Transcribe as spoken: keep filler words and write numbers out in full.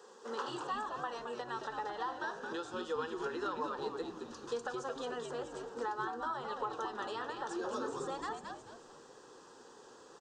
Melissa, Marianita en la otra cara de lata. Yo soy Giovanni Florida, Agua Valiente. Y estamos aquí en el set grabando en el cuarto de Mariana las últimas escenas.